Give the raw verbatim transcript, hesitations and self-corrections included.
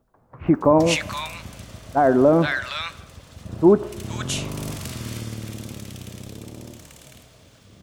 Chicão, Chicão, Darlan, Darlan, Tuti, Tuti.